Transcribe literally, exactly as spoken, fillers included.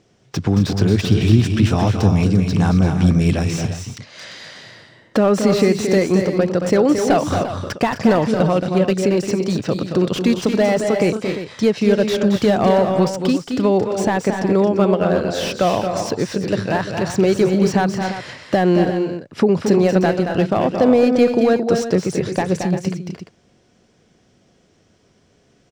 Der Bund oder Österreich hilft privaten Medienunternehmen wie Mehleisen. Das ist jetzt eine Interpretationssache. Die Gegner der Halbierungsinitiative oder die Unterstützer der S R G, die führen Studien an, die es gibt, die sagen, nur wenn man ein starkes öffentlich-rechtliches Medienhaus hat, dann funktionieren auch die privaten Medien gut, das dürfen sich gegenseitig